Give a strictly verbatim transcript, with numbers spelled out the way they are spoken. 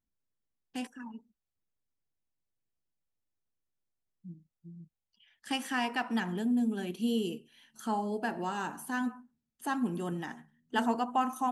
คล้ายๆอืมคล้ายๆกับหนังเรื่องหนึ่งเลยที่เขาแบบว่าสร้างสร้างหุ่นยนต์น่ะแล้วเขาก็ป้อนข้อ